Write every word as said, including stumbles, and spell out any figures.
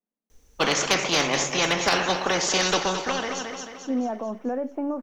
¿Flores que tienes? ¿Tienes algo creciendo con flores? Sí, mira, con flores tengo